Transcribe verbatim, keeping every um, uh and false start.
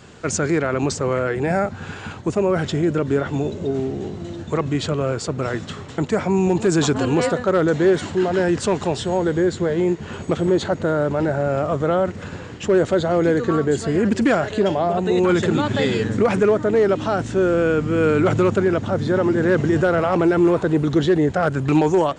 صغيرة على مستوى عينها، وثم واحد شهيد ربي يرحمه وربي ان شاء الله يصبر عيلته. نتاعهم ممتازه جدا، مستقره لاباس، معناها يتسون كونسيون لاباس واعيين، ما فماش حتى معناها اضرار، شويه فجعه ولكن لاباس. هي بالطبيعه حكينا معاهم، ولكن الوحده الوطنيه للابحاث الوحده الوطنيه للابحاث في جرائم الارهاب، الاداره العامه للامن الوطني بالجرجاني تعهدت بالموضوع